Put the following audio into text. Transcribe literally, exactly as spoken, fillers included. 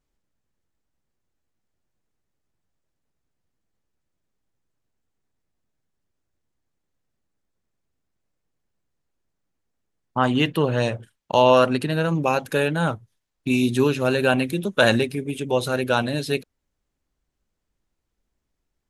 हाँ ये तो है। और लेकिन अगर हम बात करें ना कि जोश वाले गाने की, तो पहले के भी जो बहुत सारे गाने हैं, जैसे